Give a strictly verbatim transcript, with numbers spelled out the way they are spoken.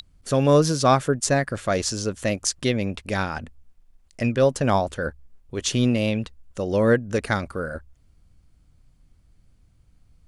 So Moses offered sacrifices of thanksgiving to God, and built an altar, which he named the Lord the Conqueror.